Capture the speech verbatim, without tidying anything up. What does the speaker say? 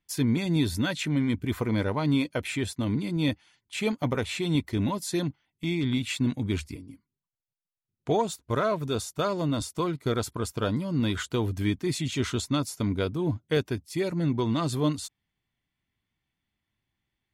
менее значимыми при формировании общественного мнения, чем обращение к эмоциям и личным убеждениям. Постправда стала настолько распространенной, что в две тысячи шестнадцатом году этот термин был назван